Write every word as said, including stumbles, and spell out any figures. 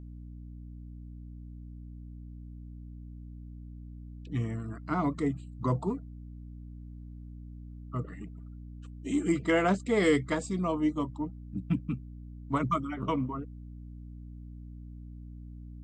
Eh, ah, ok. ¿Goku? Ok. ¿Y, y creerás que casi no vi Goku? Bueno, Dragon Ball.